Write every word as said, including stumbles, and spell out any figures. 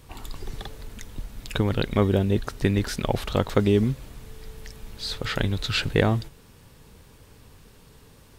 Können wir direkt mal wieder den nächsten Auftrag vergeben. Das ist wahrscheinlich noch zu schwer.